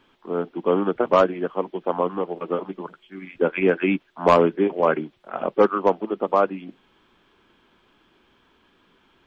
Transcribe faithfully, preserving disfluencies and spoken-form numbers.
دوکانونه تباهي د خلکو سامانونه په بازارونو کې ورک شوي د هغې هغې معاوضې غواړي. پټرول پمپونه تباه دي.